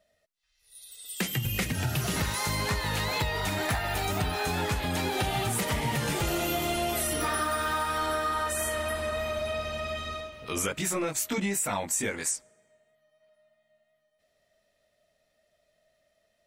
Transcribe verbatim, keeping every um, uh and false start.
Записано в студии Sound Service.